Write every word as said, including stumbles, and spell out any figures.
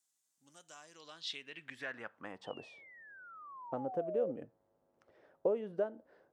Buna dair olan şeyleri güzel yapmaya çalış. Anlatabiliyor muyum? O yüzden